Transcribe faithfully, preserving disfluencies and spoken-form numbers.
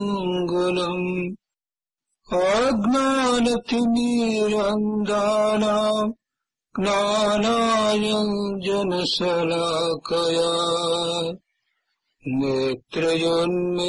மங்களம். ஆஜ்ஞானதிமிரந்தானாம் ஞானாஞ்சனசலாக்கயா நேத்ரயோன்மே